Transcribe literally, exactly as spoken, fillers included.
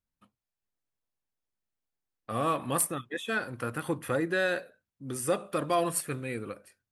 اه، مصنع يا باشا انت هتاخد فايدة بالظبط اربعة ونص في المية دلوقتي.